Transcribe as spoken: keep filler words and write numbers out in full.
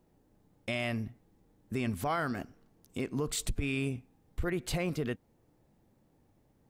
And the environment, it looks to be pretty tainted.